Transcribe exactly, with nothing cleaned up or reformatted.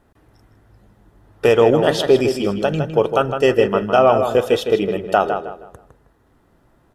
Pero una expedición tan importante demandaba un jefe experimentado.